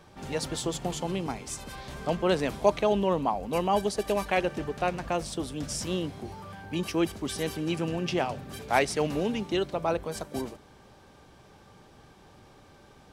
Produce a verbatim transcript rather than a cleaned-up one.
e as pessoas consomem mais. Então, por exemplo, qual que é o normal? O normal é você ter uma carga tributária na casa dos seus vinte e cinco por cento, vinte e oito por cento em nível mundial. Tá? Esse é o mundo inteiro trabalha com essa curva.